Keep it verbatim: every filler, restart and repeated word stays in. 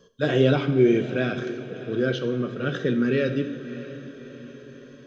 لا، هي لحم فراخ. ودي شاورما فراخ. الماريه دي